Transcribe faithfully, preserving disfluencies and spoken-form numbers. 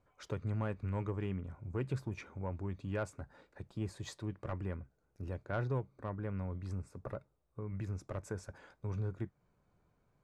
что отнимает много времени. В этих случаях вам будет ясно, какие существуют проблемы. Для каждого проблемного бизнеса, бизнес-процесса нужно закрепить